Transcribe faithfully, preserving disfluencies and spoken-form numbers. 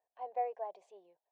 I'm very glad to see you.